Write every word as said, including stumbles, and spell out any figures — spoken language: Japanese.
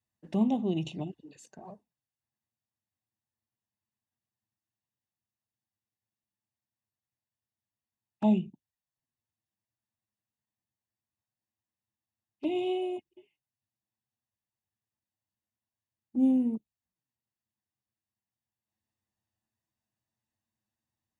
どんな風に決まるんですか？はい。ええ。うん。